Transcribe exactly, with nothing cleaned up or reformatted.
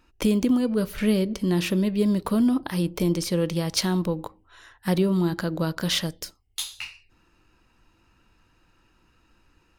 Tindimwebwe Fred nashoma eby'emikono aha itendekero rya Kyambogo ari omu mwaka gwa kashatu.